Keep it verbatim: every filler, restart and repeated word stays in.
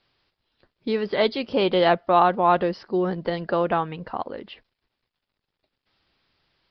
He was educated at Broadwater School and then Godalming College.